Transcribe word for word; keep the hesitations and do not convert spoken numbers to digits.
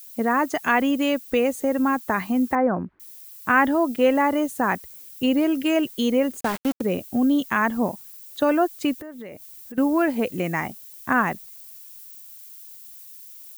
ᱨᱟᱡᱽ ᱟᱹᱨᱤ ᱨᱮ ᱯᱮ ᱥᱮᱨᱢᱟ ᱛᱟᱦᱮᱱ ᱛᱟᱭᱚᱢ ᱟᱨᱦᱚᱸ ᱜᱮᱞᱟᱨᱮ ᱥᱟᱴ ᱤᱨᱟᱹᱞᱜᱮᱞ ᱤᱨᱟᱹᱞ ᱥᱟᱹᱦᱤᱛ ᱨᱮ ᱩᱱᱤ ᱟᱨᱦᱚᱸ ᱪᱚᱞᱚᱛ ᱪᱤᱛᱟᱹᱨ ᱨᱮ ᱨᱩᱣᱟᱹᱲ ᱦᱮᱡ ᱞᱮᱱᱟᱭ ᱟᱨ